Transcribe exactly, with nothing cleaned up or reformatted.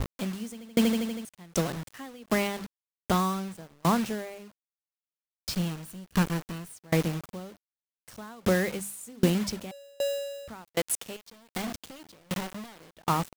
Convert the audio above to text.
and using things Kendall and Kylie brand, thongs and lingerie. T M Z covered this, writing, quote, Klauber is suing to get profits K J and K J have netted off